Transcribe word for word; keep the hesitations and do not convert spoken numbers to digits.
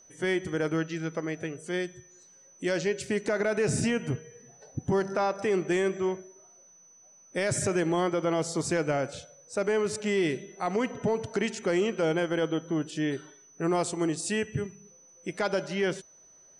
feito, o vereador Dida também tem feito, e a gente fica agradecido por estar atendendo essa demanda da nossa sociedade. Sabemos que há muito ponto crítico ainda, né, vereador Tucci, no nosso município, e cada dia